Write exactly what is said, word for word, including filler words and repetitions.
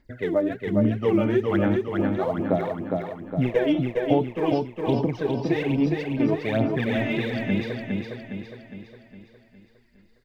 que vaya, que vaya, dólares, mañana, mañana, mañana, mañana. Y de ahí otros, otros, otros, que lo que hacen es